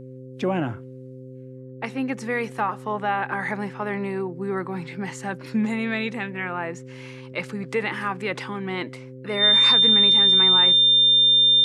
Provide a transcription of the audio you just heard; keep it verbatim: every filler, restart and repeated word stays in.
Joanna? I think it's very thoughtful that our Heavenly Father knew we were going to mess up many, many times in our lives. If we didn't have the atonement, there have been many times in my life